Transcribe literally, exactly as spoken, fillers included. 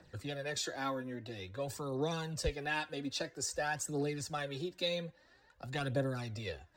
If you got an extra hour in your day, go for a run, take a nap, maybe check the stats of the latest Miami Heat game. I've got a better idea.